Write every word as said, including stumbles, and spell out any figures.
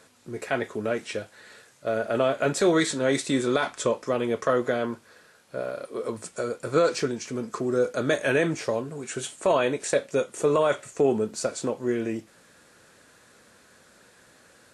mechanical nature. Uh, and I, until recently, I used to use a laptop running a program, uh, a, a virtual instrument called a, a, an M-Tron, which was fine, except that for live performance, that's not really